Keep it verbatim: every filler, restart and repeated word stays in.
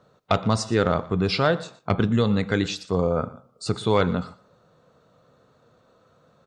атмосфера подышать, определенное количество сексуальных